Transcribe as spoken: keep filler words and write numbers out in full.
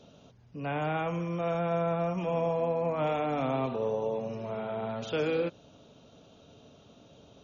Nam mô Bổn Sư